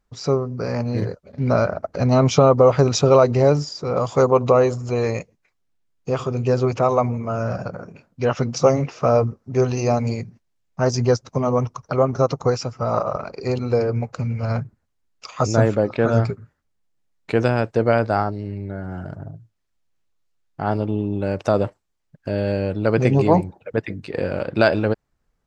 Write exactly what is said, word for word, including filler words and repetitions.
بسبب يعني مم. إن يعني أنا مش أنا الوحيد اللي شغال على الجهاز، أخويا برضه عايز ياخد الجهاز ويتعلم جرافيك ديزاين، فبيقول لي يعني عايز الجهاز تكون الألوان الألوان بتاعته كويسة، فإيه اللي ممكن آه، تحسن لا، في يبقى حاجة كده كده. كده هتبعد عن آه، عن ال- بتاع ده، آه، لعبة لينوفو. الجيمنج، لعبة الج... آه، لا،